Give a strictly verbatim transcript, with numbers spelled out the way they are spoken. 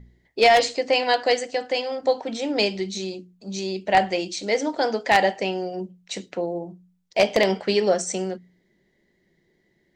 E eu acho que tem uma coisa que eu tenho um pouco de medo de, de ir pra date. Mesmo quando o cara tem, tipo, é tranquilo, assim,